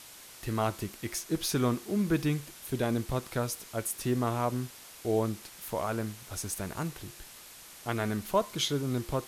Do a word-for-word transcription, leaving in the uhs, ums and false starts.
Thematik X Y unbedingt für deinen Podcast als Thema haben und vor allem, was ist dein Antrieb? An einem fortgeschrittenen Podcast